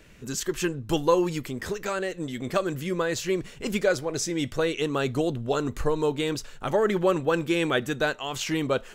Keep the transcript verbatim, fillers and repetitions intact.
Description below, you can click on it and you can come and view my stream if you guys want to see me play in my Gold one promo games. I've already won one game, I did that off stream, but